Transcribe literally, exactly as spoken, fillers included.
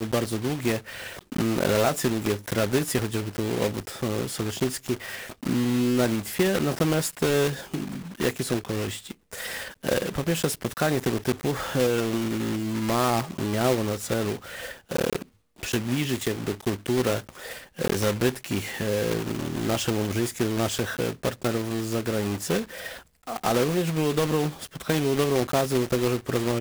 bardzo długie relacje, długie tradycje, chociażby tu obwód sołecznicki na Litwie. Natomiast jakie są korzyści? Po pierwsze, spotkanie tego typu ma, miało na celu przybliżyć jakby kulturę, zabytki nasze łomżyńskie do naszych partnerów z zagranicy, ale również było dobrą, spotkanie było dobrą okazją do tego, żeby porozmawiać